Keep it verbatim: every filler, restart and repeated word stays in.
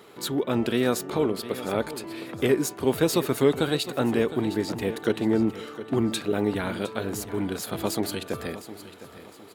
zu Andreas Paulus befragt. Er ist Professor für Völkerrecht an der Universität Göttingen und lange Jahre als Bundesverfassungsrichter tätig.